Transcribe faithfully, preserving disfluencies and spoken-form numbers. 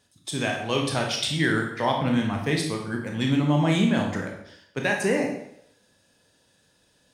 to that low touch tier, dropping them in my Facebook group and leaving them on my email drip. But that's it.